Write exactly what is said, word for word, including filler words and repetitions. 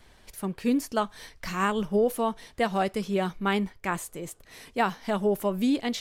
vom Künstler Karl Hofer, der heute hier mein Gast ist. Ja, Herr Hofer, wie entsteht